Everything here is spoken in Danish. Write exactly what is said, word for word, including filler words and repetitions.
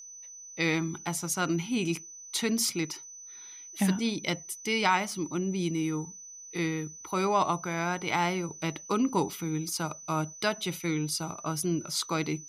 Øh, altså sådan helt tyndsligt. Ja. Fordi at det jeg som undvigende jo øh, prøver at gøre, det er jo at undgå følelser og dodge følelser og sådan at skøjte